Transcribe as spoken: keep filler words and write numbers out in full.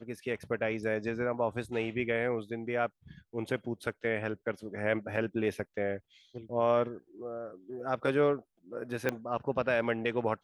किसकी एक्सपर्टाइज है। जिस दिन आप ऑफिस नहीं भी गए हैं उस दिन भी आप उनसे पूछ सकते हैं, हेल्प कर हेल्प ले सकते हैं। और आपका जो जैसे आपको पता है मंडे को बहुत